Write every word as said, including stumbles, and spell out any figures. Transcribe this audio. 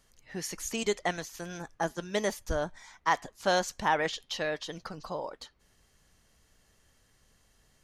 who succeeded Emerson as the minister at First Parish Church in Concord.